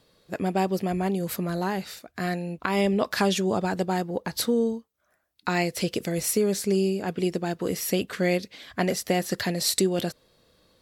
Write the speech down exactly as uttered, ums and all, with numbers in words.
that my Bible is my manual for my life, and I am not casual about the Bible at all. I take it very seriously. I believe the Bible is sacred and it's there to kind of steward us.